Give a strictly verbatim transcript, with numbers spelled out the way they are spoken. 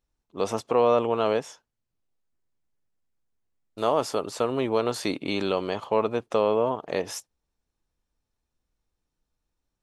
¿Los has probado alguna vez? No, son, son muy buenos y, y lo mejor de todo es